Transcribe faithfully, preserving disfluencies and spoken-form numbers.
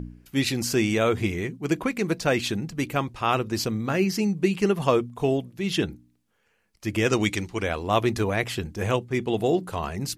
Vision C E O here with a quick invitation to become part of this amazing beacon of hope called Vision. Together we can put our love into action to help people of all kinds